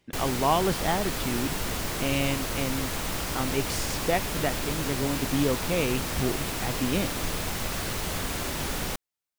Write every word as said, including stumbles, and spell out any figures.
a lawless attitude and and um, expect that things are going to be okay at the end.